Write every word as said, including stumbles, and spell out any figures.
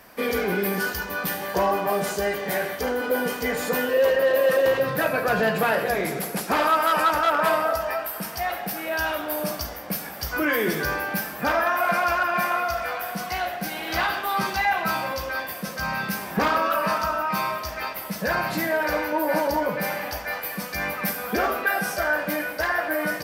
Com você que é tudo que sonhei. Canta com a gente, vai! E aí? Ah, eu te amo. Bri. Ah, eu te amo, meu amor. Ah, eu te amo.